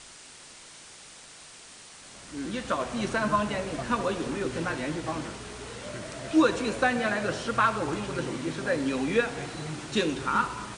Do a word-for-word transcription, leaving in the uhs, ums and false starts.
你找第三方鉴定，看我有没有跟他联系方式。过去三年来的十八个我用过的手机是在纽约警察